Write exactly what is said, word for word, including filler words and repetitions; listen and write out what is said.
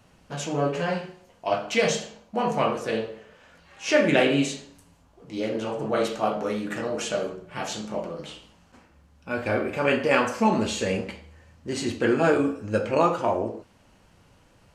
That's all okay. I just, one final thing, show you ladies the ends of the waste pipe where you can also have some problems. Okay, we're coming down from the sink. This is below the plug hole.